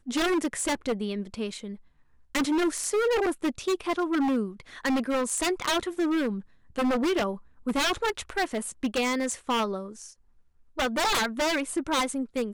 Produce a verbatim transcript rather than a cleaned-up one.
Jones accepted the invitation, and no sooner was the tea-kettle removed and the girls sent out of the room than the widow, without much preface, began as follows. "Well, there are very surprising things